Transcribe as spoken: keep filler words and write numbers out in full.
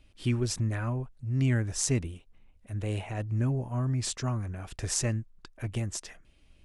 He was now near the city, and they had no army strong enough to send against him.